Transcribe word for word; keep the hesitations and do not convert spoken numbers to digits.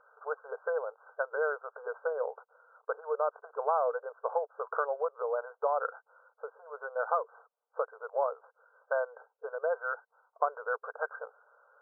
with the assailants, and theirs would be assailed, but he would not speak aloud against the hopes of Colonel Woodville and his daughter, since he was in their house, such as it was, and, in a measure, under their protection.